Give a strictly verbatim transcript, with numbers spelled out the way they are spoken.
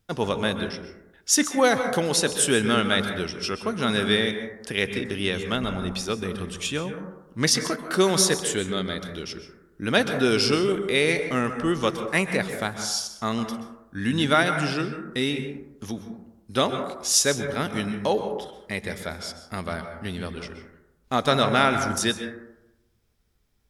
pour votre maître de jeu. C'est quoi conceptuellement un maître de jeu? Je crois que j'en avais traité brièvement dans mon épisode d'introduction, mais c'est quoi conceptuellement un maître de jeu? Le maître de jeu est un peu votre interface entre l'univers du jeu et vous. Donc, ça vous prend une autre interface envers l'univers de jeu. En temps normal, vous dites